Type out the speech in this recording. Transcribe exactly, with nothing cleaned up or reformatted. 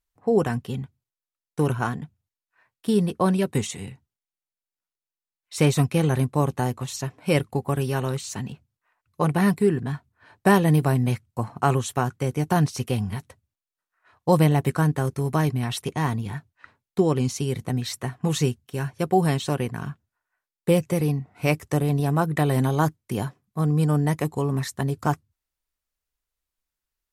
Huudankin. Turhaan. Kiinni on ja pysyy. Seison kellarin portaikossa, herkkukori jaloissani. On vähän kylmä. Päälläni vain mekko, alusvaatteet ja tanssikengät. Oven läpi kantautuu vaimeasti ääniä. Tuolin siirtämistä, musiikkia ja puheen sorinaa. Peterin, Hektorin ja Magdalena lattia on minun näkökulmastani katto.